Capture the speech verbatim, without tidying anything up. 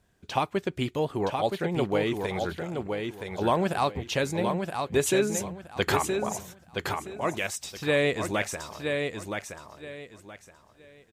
Talk with the people who are Talk altering the, the way things are done. The way things along with Alec McChesney. Along with Alec this is the Commonwealth. The Commonwealth. Our guest today is Lex Allen. Today is Lex Allen. Today is Lex Allen.